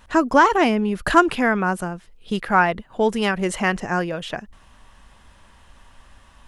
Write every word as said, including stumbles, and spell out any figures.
"How glad I am you've come, Karamazov," he cried, holding out his hand to Alyosha.